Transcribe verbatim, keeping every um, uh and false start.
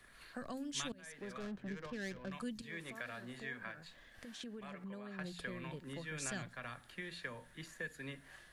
Her own choice was going to be carried a good deal farther for her than she would have knowingly carried it for herself.